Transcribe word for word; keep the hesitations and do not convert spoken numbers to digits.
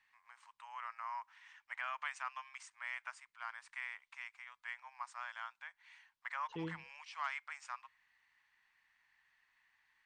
mi futuro, ¿no? Me quedo pensando en mis metas y planes que, que, que yo tengo más adelante. Me quedo como que Sí, mucho ahí pensando